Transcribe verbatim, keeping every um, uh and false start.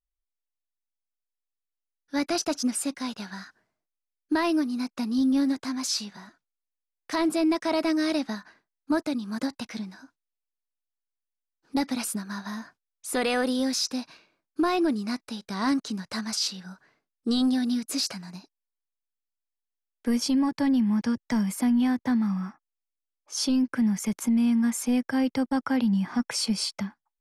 私たちの世界では、迷子になった人形の魂は、完全な体があれば元に戻ってくるの。ラプラスの間は、それを利用して、迷子になっていた暗鬼の魂を人形に移したのね。無事元に戻ったウサギ頭は、シンクの説明が正解とばかりに拍手した。